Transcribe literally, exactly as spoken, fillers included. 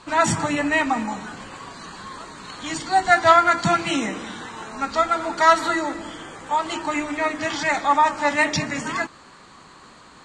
Nas koje nemamo. Izgleda da ona to nije. Na to nam ukazuju oni koji u njoj drže ovakve reči bez ikakve